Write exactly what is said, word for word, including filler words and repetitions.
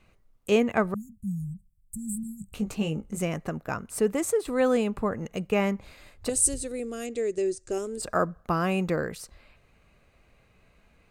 in a red bag does not contain xanthan gum. So this is really important. Again, just as a reminder, those gums are binders.